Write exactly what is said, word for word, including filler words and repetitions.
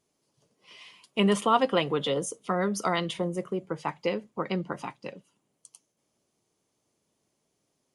In the Slavic languages, verbs are intrinsically perfective or imperfective.